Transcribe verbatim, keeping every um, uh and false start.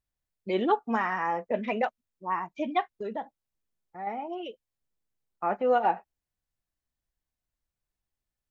đến lúc mà cần hành động là trên nhấp dưới giật. Đấy, có chưa?